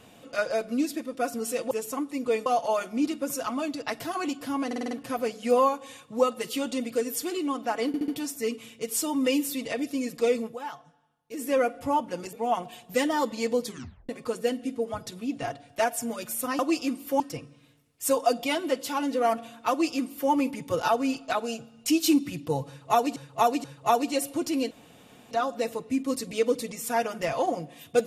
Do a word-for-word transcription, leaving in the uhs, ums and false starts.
A, a newspaper person will say, well, there's something going on, or a media person, I'm going to, I can't really come and, and cover your work that you're doing because it's really not that interesting. It's so mainstream, everything is going well. Is there a problem? Is it wrong? Then I'll be able to read it because then people want to read that. That's more exciting. Are we informing? So again, the challenge around, are we informing people? Are we, are we teaching people? Are we, are we, are we just putting it out there for people to be able to decide on their own? But